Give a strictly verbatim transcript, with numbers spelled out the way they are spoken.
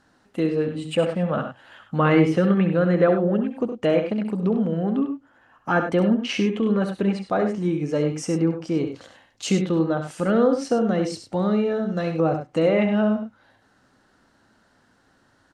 certeza de te afirmar. Mas, se eu não me engano, ele é o único técnico do mundo a ter um título nas principais ligas. Aí que seria o quê? Título na França, na Espanha, na Inglaterra.